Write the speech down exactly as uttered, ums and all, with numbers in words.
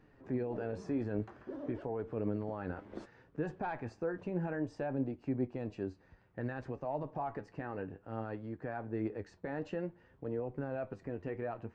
field in a season before we put them in the lineup. This pack is one thousand three hundred seventy cubic inches, and that's with all the pockets counted. Uh, you have the expansion. When you open that up, it's going to take it out to